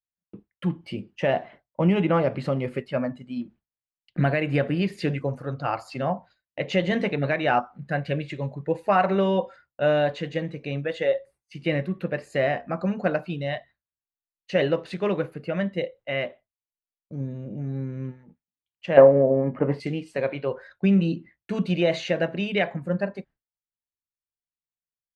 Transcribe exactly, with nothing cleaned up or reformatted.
Tutti, cioè ognuno di noi ha bisogno effettivamente di magari di aprirsi o di confrontarsi, no? E c'è gente che magari ha tanti amici con cui può farlo, eh, c'è gente che invece si tiene tutto per sé, ma comunque alla fine, cioè, lo psicologo effettivamente è un, un- cioè, un professionista, capito? Quindi tu ti riesci ad aprire, a confrontarti